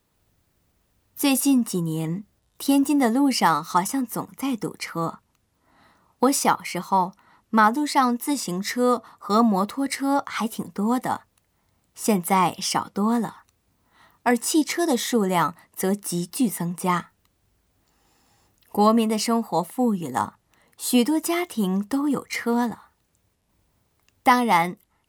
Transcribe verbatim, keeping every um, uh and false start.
最近几年，天津的路上好像总在堵车。我小时候，马路上自行车和摩托车还挺多的，现在少多了，而汽车的数量则急剧增加。国民的生活富裕了，许多家庭都有车了。当然，